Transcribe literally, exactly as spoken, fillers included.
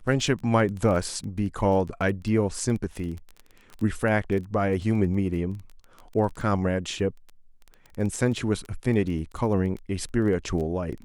Friendship might thus be called ideal sympathy, refracted by a human medium, or comradeship, and sensuous affinity coloring a spiritual light.